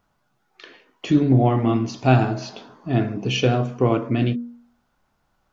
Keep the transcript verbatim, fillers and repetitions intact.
Two more months passed, and the shelf brought many